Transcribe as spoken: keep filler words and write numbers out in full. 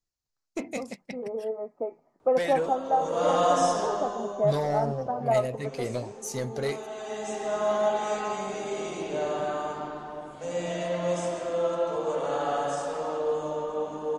Ok, ok. Pero si has Pero hablado bien con ellos, o sea, como que has, han no, hablado imagínate que no, conversaciones. siempre,